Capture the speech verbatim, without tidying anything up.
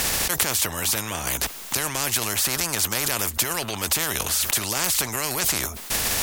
their customers in mind. Their modular seating is made out of durable materials to last and grow with you.